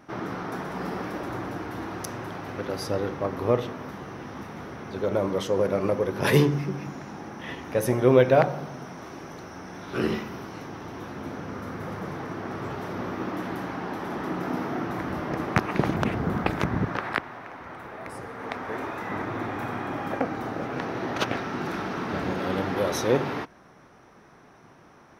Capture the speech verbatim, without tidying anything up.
এটা স্যারের পাকঘর, যেখানে আমরা সবাই রান্না করে খাই। ক্যাচিং রুম এটা। আছে